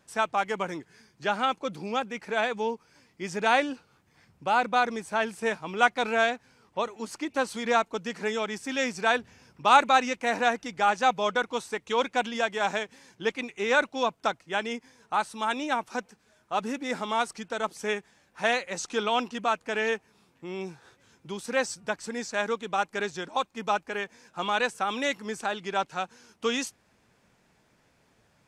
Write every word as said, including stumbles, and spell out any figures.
से आप आगे बढ़ेंगे। जहां आपको धुआं दिख रहा है वो इजराइल बार बार मिसाइल से हमला कर रहा है और उसकी तस्वीरें आपको दिख रही हैं। और इसीलिए इजराइल बार बार ये कह रहा है कि गाजा बॉर्डर को सिक्योर कर लिया गया है, लेकिन एयर को अब तक यानी आसमानी आफत अभी भी हमास की तरफ से है। एश्केलॉन की बात करें, दूसरे दक्षिणी शहरों की बात करें, जेरौत की बात करें, हमारे सामने एक मिसाइल गिरा था। तो इस